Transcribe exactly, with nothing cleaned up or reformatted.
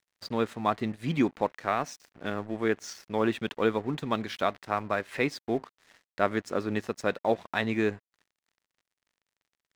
das neue Format, den Videopodcast, äh, wo wir jetzt neulich mit Oliver Huntemann gestartet haben bei Facebook. Da wird es also in nächster Zeit auch einige